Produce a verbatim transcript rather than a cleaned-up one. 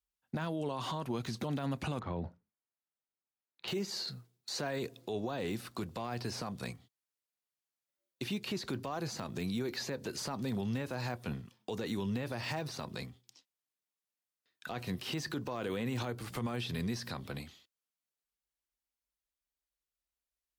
Now all our hard work has gone down the plug hole. Kiss, say, or wave goodbye to something. If you kiss goodbye to something, you accept that something will never happen or that you will never have something. I can kiss goodbye to any hope of promotion in this company.